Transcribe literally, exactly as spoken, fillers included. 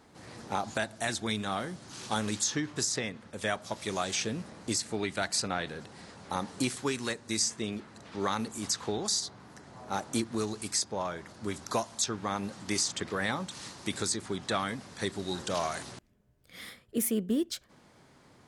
Uh, but as we know, only two percent of our population is fully vaccinated. Um, if we let this thing run its course, uh, it will explode. We've got to run this to ground, because if we don't, people will die. Isibich,